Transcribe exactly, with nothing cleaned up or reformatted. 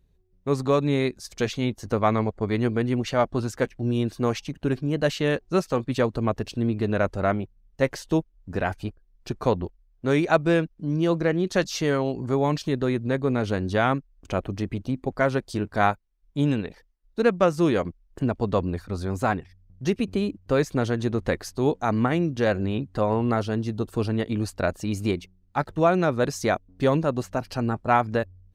no zgodnie z wcześniej cytowaną odpowiedzią będzie musiała pozyskać umiejętności, których nie da się zastąpić automatycznymi generatorami tekstu, grafik czy kodu. No i aby nie ograniczać się wyłącznie do jednego narzędzia, ChatGPT pokaże kilka innych, które bazują na podobnych rozwiązaniach. G P T to jest narzędzie do tekstu, a Midjourney to narzędzie do tworzenia ilustracji i zdjęć. Aktualna wersja piąta dostarcza naprawdę